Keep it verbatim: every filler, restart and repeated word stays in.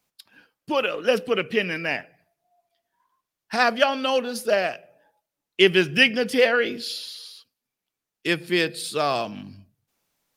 put a, let's put a pin in that. Have y'all noticed that if it's dignitaries, if it's um,